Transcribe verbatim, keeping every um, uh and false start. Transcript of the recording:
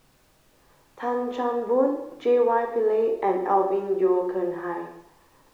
Tan Chan Boon J Y Pillay and Alvin Yeo Khirn Hai